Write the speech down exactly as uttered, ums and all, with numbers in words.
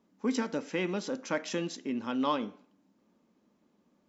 Which are the famous attractions in Hanoi?